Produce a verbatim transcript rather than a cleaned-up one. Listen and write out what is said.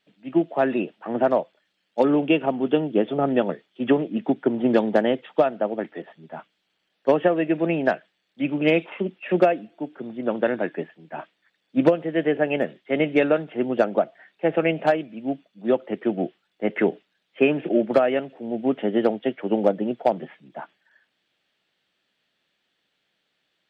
미국 관리, 방산업, 언론계 간부 등 육십일 명을 기존 입국 금지 명단에 추가한다고 발표했습니다. 러시아 외교부는 이날 미국인의 추가 입국 금지 명단을 발표했습니다. 이번 제재 대상에는 제넷 옐런 재무장관, 캐서린 타이 미국 무역대표부 대표, 제임스 오브라이언 국무부 제재정책 조정관 등이 포함됐습니다.